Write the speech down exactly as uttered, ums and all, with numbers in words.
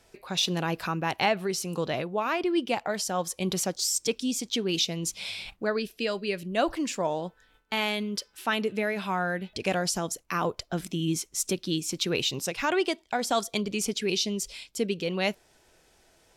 Question that I combat every single day. Why do we get ourselves into such sticky situations where we feel we have no control and find it very hard to get ourselves out of these sticky situations? Like, how do we get ourselves into these situations to begin with?